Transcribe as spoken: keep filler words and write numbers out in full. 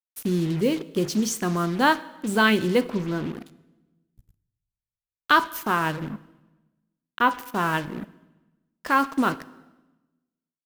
fiildir. Geçmiş zamanda sein ile kullanılır. Abfahren. Abfahren. Kalkmak.